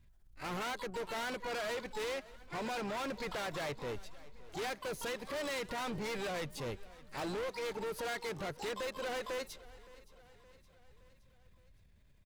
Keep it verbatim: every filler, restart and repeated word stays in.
अहाँक दुकान पर अबिते हमर मन पिता जाइत अछि, किएक तऽ सदिखन एहिठाम भीड़ रहैत छैक आ लोक एक दोसरा के धक्के दैत रहैत अछि।